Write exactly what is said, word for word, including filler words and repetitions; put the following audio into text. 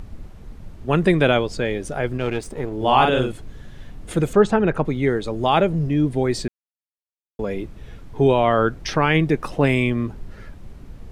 One thing that I will say is I've noticed a lot of, for the first time in a couple of years, a lot of new voices who are trying to claim